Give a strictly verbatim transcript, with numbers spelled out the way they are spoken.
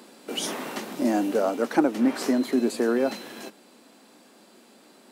And uh, they're kind of mixed in through this area.